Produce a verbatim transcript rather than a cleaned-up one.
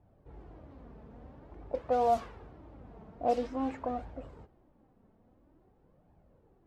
эту резиночку на спуск.